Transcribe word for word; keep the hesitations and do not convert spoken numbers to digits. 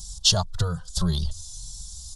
Chapter three.